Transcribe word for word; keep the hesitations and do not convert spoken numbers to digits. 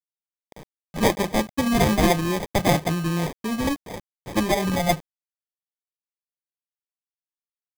Decotación membrana abierta para combinaciones con la